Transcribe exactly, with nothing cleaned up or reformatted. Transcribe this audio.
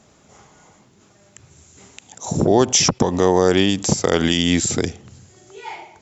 хочешь поговорить с алисой